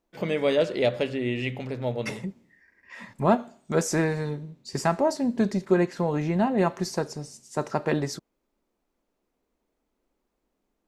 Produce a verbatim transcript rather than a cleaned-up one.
Premier voyage et après j'ai j'ai complètement abandonné. Ouais, bah c'est c'est sympa, c'est une petite collection originale et en plus ça, ça, ça te rappelle des